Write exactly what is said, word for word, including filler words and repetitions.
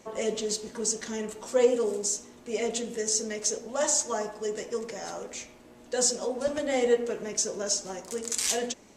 edges because it kind of cradles the edge of this and makes it less likely that you'll gouge. Doesn't eliminate it, but makes it less likely. And it